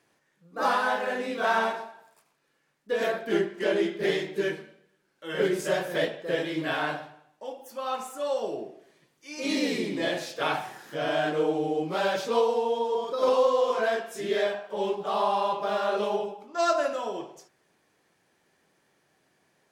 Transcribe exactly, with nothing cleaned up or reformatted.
Waar niet waar, de tukkeli Peter, onze veterinaar. Und zwar so, Ine Stechen um ein Schlot, durchziehen und runterlassen. Noch eine Not.